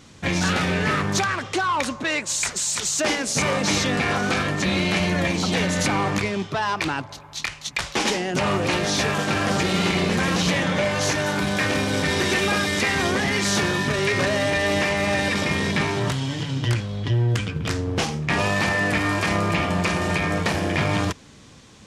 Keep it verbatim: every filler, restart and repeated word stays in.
I'm not trying to cause a big s- s- sensation. I'm just talking about my t- t- generation. My generation. It's my generation, baby.